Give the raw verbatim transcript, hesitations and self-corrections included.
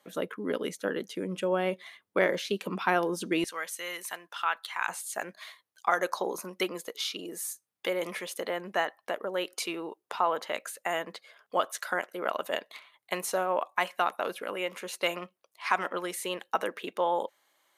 like really started to enjoy, where she compiles resources and podcasts and articles and things that she's been interested in that that relate to politics and what's currently relevant. And so I thought that was really interesting. Haven't really seen other people